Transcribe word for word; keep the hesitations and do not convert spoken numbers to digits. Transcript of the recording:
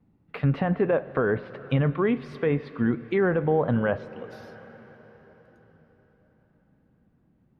Contented at first, in a brief space grew irritable and restless.